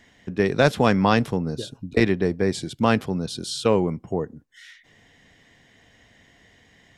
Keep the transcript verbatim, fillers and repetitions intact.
That's why mindfulness, yeah. day-to-day basis, mindfulness is so important.